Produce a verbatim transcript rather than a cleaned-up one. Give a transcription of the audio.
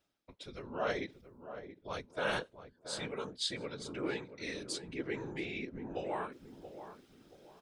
to the right, to the right, like that. Like that. See what I'm see what it's doing? It's giving me more.